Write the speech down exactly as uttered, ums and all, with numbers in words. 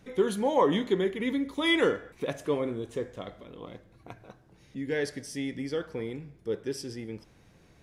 There's more. You can make it even cleaner. That's going in the TikTok, by the way. You guys could see these are clean, but this is even